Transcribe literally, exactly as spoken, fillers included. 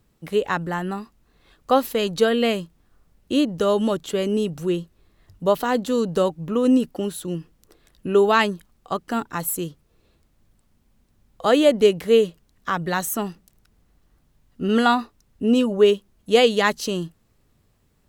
Gre ablano kofejole idor mochue ni bue bofaju dor gblu ni kunsu lowan okan ase oyedegre ablason mlan ni we ye yachen